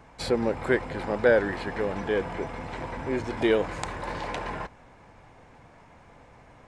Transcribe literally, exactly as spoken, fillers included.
Somewhat quick because my batteries are going dead, but here's the deal.